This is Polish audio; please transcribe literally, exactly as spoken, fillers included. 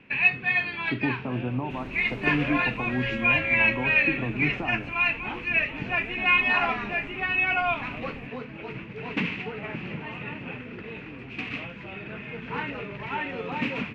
Przypuszczał, że Nowak przepędził popołudnie na gości w rozmyślaniu.